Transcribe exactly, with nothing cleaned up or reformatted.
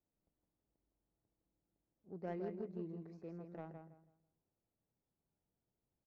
удали будильник в семь утра